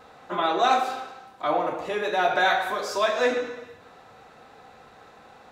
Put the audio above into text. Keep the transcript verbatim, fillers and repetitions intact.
To my left, I want to pivot that back foot slightly.